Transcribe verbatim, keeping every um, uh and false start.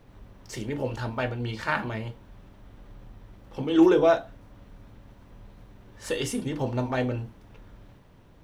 สิ่งที่ผมทำไปมันมีค่าไหมผมไม่รู้เลยว่าสิ่งที่ผมทำไปมัน